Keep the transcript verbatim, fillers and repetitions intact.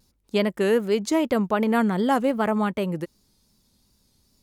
எனக்கு veg item பண்ணினா நல்லாவே வர மாட்டேங்குது.